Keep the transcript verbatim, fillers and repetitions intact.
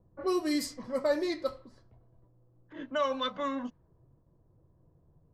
Boobies! I need those! No, my boobs!